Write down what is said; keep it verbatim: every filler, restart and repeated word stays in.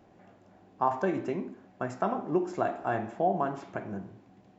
after eating my stomach looks like I am four months pregnant